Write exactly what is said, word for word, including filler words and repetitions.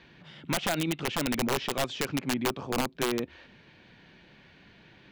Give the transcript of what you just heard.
מה שאני מתרשם, אני גם רואה שרז שכניק מידיעות אחרונות